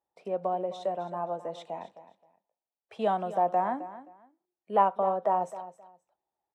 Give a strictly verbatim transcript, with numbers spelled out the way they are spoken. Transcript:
توی بالشته را نوازش کرد. پیانو زدن، لقا دست